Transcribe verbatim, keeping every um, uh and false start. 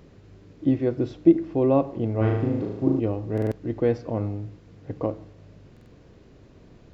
if you have to speak follow up in writing to put your request on record